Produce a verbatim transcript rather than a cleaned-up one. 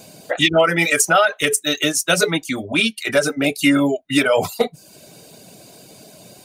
You know what I mean? It's not, it's, it, it doesn't make you weak. It doesn't make you, you know,